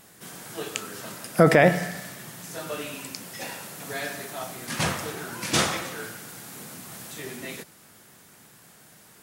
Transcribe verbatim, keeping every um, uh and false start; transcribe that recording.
Flickr or something. Okay. Somebody grabs a copy of Flickr picture to make it